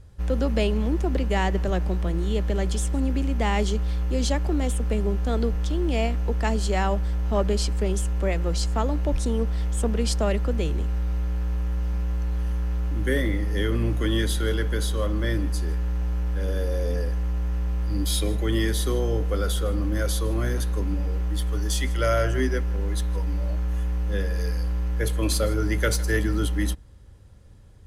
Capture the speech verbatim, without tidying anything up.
Tudo bem, muito obrigada pela companhia, pela disponibilidade. E eu já começo perguntando quem é o cardeal Robert Francis Prevost. Fala um pouquinho sobre o histórico dele. Bem, eu não conheço ele pessoalmente, é, só conheço pelas suas nomeações como bispo de Chiclayo e depois como é, responsável do dicastério dos bispos.